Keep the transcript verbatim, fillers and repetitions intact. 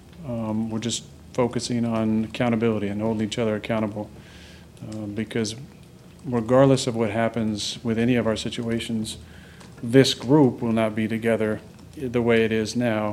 Um, we're just focusing on accountability and holding each other accountable, uh, because regardless of what happens with any of our situations, this group will not be together the way it is now.